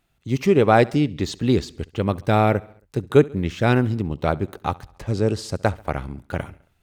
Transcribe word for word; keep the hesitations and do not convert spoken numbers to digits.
یہِ چھُ رٮ۪وٲیتی ڈسپلے یَس پٮ۪ٹھ چمکدار تہٕ گٔٹۍ نشانَن ہٕنٛدِ مُطٲبِق اکھ تھزرٕ سطح فراہم کران۔